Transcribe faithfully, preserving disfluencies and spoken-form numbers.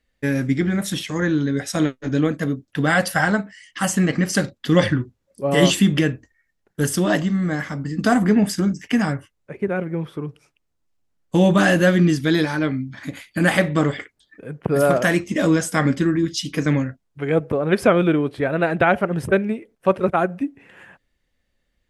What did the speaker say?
بيجيب لي نفس الشعور اللي بيحصل لك ده، لو انت بتبقى قاعد في عالم حاسس انك نفسك تروح له، تعيش اه. فيه بجد. بس هو قديم حبتين. تعرف جيم اوف ثرونز؟ اكيد عارف. اكيد عارف جيم اوف ثرونز. هو بقى ده بالنسبه لي العالم انا احب اروح له. انت اتفرجت عليه كتير قوي يا اسطى، عملت له ريوتشي كذا مره. بجد انا نفسي اعمل له ريوتش، يعني انا انت عارف انا مستني فتره تعدي